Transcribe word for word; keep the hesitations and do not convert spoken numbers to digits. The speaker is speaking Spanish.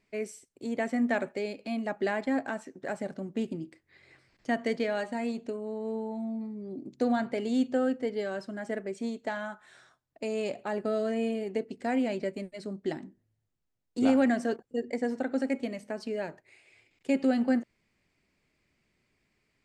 Es ir a sentarte en la playa a, hac- a hacerte un picnic. O sea, te llevas ahí tu, tu mantelito y te llevas una cervecita, eh, algo de, de picar y ahí ya tienes un plan. Y Claro. bueno, eso- esa es otra cosa que tiene esta ciudad, que tú encuentras